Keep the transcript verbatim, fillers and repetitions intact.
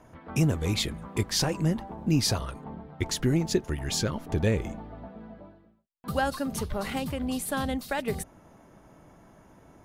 Innovation, excitement, Nissan. Experience it for yourself today. Welcome to Pohanka Nissan in Fredericksburg.